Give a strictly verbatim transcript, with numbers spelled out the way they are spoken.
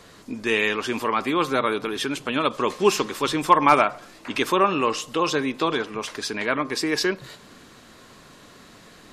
de los informativos de Radio Televisión Española propuso que fuese informada y que fueron los dos editores los que se negaron que siguiesen,